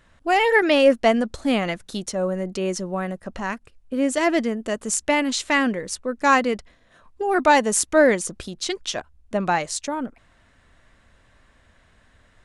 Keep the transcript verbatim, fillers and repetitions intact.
Whatever may have been the plan of Quito in the days of Huayna Capac, it is evident that the Spanish founders were guided more by the spurs of Pichincha than by astronomy.